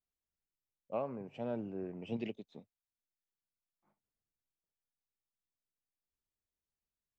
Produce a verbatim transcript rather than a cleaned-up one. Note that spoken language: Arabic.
اه مش انا اللي مش انت اللي كنت.